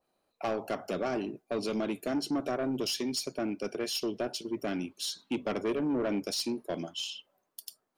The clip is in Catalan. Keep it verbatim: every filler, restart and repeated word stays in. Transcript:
Al capdavall, els americans mataren dos-cents setanta-tres soldats britànics i perderen noranta-cinc homes.